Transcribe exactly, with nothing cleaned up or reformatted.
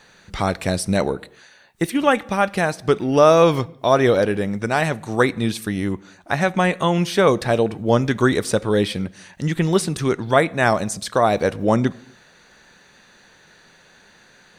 Podcast Network. If you like podcasts but love audio editing, then I have great news for you. I have my own show titled One Degree of Separation, and you can listen to it right now and subscribe at one degree.